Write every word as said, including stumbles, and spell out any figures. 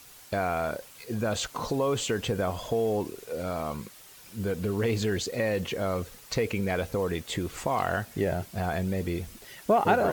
uh, thus closer to the whole, um, the, the razor's edge of taking that authority too far. Yeah. Uh, and maybe... Well, I don't.